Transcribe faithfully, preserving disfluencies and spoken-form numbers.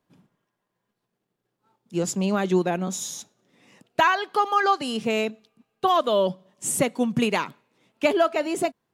Dios mío, ayúdanos. Tal como lo dije, todo se cumplirá. ¿Qué es lo que dice?